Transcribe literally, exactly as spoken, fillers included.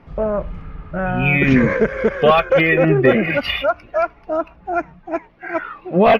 Uh, uh. You fucking bitch. What